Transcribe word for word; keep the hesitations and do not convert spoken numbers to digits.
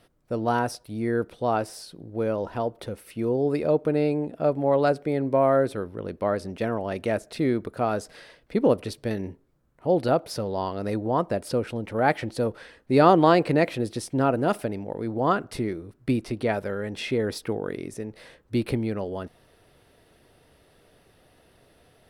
the last year plus will help to fuel the opening of more lesbian bars, or really bars in general, I guess, too, because people have just been holed up so long and they want that social interaction. So the online connection is just not enough anymore. We want to be together and share stories and be communal one.